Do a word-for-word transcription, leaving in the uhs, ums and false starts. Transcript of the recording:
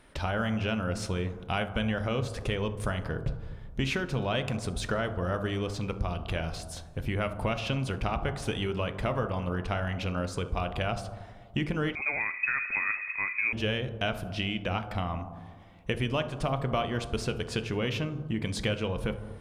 Tiring Generously. I've been your host, Caleb Frankert. Be sure to like and subscribe wherever you listen to podcasts. If you have questions or topics that you would like covered on the Retiring Generously podcast, you can reach j f g dot com. If you'd like to talk about your specific situation, you can schedule a fifth